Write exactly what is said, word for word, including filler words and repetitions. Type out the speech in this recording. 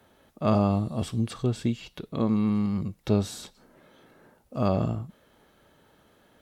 äh, aus unserer Sicht, ähm, dass äh,